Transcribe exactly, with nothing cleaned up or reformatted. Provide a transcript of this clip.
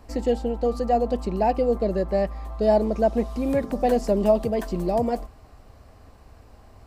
Situation होता है उससे ज़्यादा तो चिल्ला के वो कर देता है। तो यार मतलब अपने टीममेट को पहले समझाओ कि भाई चिल्लाओ मत।